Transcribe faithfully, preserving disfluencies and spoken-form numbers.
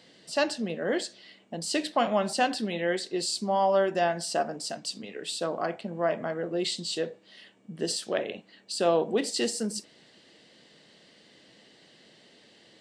centimeters, and six point one centimeters is smaller than seven centimeters. So I can write my relationship this way. So which distance